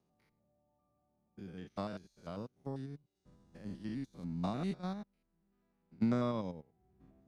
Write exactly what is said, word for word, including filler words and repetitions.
Did they try to sell it for you and give you some money back? No.